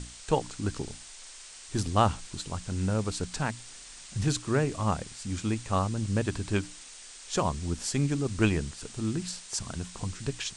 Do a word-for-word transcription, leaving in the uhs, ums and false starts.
talked little. His laugh was like a nervous attack, and his grey eyes, usually calm and meditative, shone with singular brilliance at the least sign of contradiction.